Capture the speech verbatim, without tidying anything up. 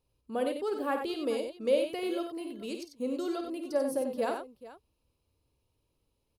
मणिपुर घाटी मे मेइतेई लोकनिक बीच हिन्दू लोकनिक जनसंख्या